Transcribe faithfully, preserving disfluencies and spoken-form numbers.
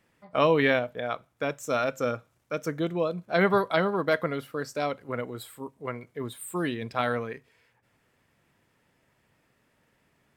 Oh yeah, yeah. That's uh, that's a that's a good one. I remember I remember back when it was first out, when it was fr- when it was free entirely.